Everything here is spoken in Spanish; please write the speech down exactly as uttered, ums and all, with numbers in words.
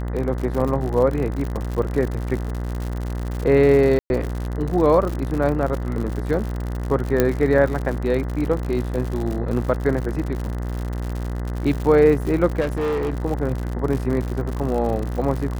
eh, lo que son los jugadores y equipos. ¿Por qué? Te explico. Eh, un jugador hizo una vez una retroalimentación porque él quería ver la cantidad de tiros que hizo en, su, en un partido en específico. Y pues es lo que hace, él como que me explicó por encima, que eso fue como, ¿cómo decir?